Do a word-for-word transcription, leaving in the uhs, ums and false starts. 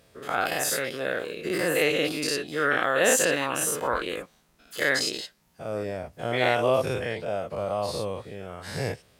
not answering there because they think you're an artist and they want to support you. Guaranteed. Oh yeah. I mean, I love to think that, but also, you know,